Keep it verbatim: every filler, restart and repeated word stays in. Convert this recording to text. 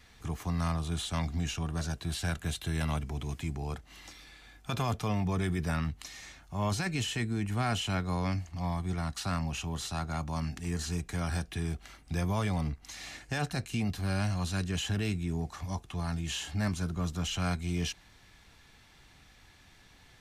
Mikrofonnál az Összhang műsorvezető szerkesztője Nagybodó Tibor. A tartalomból röviden. Az egészségügy válsága a világ számos országában érzékelhető, de vajon? Eltekintve az egyes régiók aktuális nemzetgazdasági és